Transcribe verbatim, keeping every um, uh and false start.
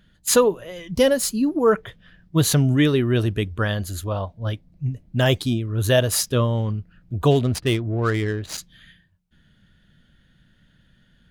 So, uh, Dennis, you work with some really, really big brands as well, like N- Nike, Rosetta Stone, Golden State Warriors.